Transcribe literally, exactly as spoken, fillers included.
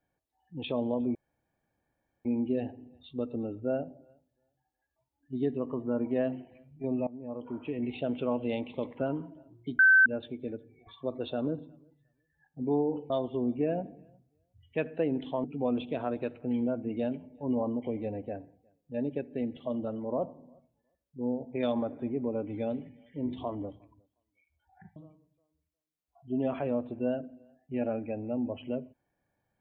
Inshaalloh bugungi suhbatimizda yigit va qizlarga yo'llarni yorituvchi ellik shamchiroq degan kitobdan ikkinchi darsga kelib suhbatlashamiz. Bu mavzuga katta imtihon kutib olishga harakat qilinglar degan unvonni qo'ygan ekan. Ya'ni katta imtihondan murod bu qiyomatdagi bo'ladigan imtihondir. Dunyo hayotida yaralgandan boshlab